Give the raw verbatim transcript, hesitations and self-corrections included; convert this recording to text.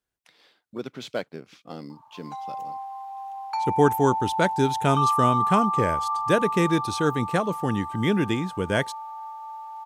With a Perspective, I'm Jim McClellan. Support for Perspectives comes from Comcast, dedicated to serving California communities with access